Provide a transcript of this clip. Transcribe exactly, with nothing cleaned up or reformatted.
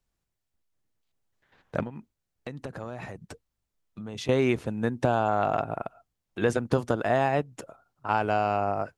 تمام. انت كواحد مش شايف ان انت لازم تفضل قاعد على